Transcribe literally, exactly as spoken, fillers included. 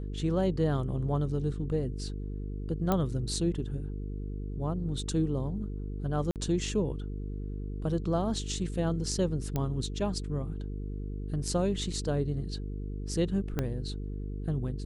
She lay down on one of the little beds, but none of them suited her. One was too long, another too short, but at last she found the seventh one was just right, and so she stayed in it, said her prayers, and went